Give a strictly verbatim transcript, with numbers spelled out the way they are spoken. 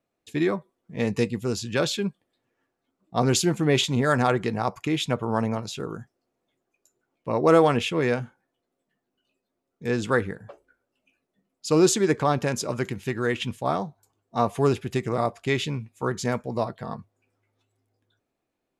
video, and thank you for the suggestion. Um, there's some information here on how to get an application up and running on a server. But what I want to show you is right here. So this would be the contents of the configuration file uh, for this particular application, for example dot com.